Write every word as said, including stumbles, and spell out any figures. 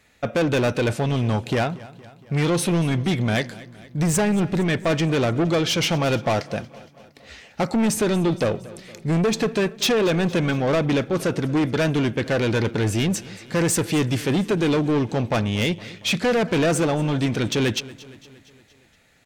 Apel de la telefonul Nokia, mirosul unui Big Mac, designul primei pagini de la Google și așa mai departe. Acum este rândul tău. Gândește-te ce elemente memorabile poți atribui brandului pe care îl reprezinți, care să fie diferite de logo-ul companiei și care apelează la unul dintre cele